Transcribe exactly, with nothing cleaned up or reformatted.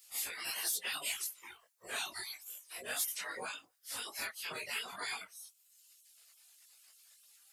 So that is no issue, no worries, I know very well, so they're coming down the road.